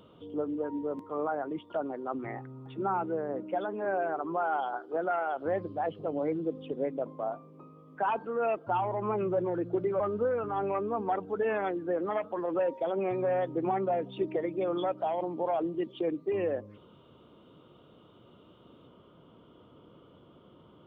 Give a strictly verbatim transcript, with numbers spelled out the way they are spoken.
இந்த இந்த அழிச்சிட்டாங்க எல்லாமே. சின்ன அது கிழங்கு ரொம்ப விலை ரேட்டு ஜாஸ்தி தான் உயர்ந்துருச்சு ரேட். அப்போ காற்றுல தாவரமா இந்த குடி வந்து நாங்கள் வந்து மறுபடியும் இது என்னடா பண்ணுறது, கிழங்கு எங்கே டிமாண்ட் ஆயிடுச்சு, கிடைக்கவில்லை, தாவரம் பூரா அழிஞ்சிருச்சுன்ட்டு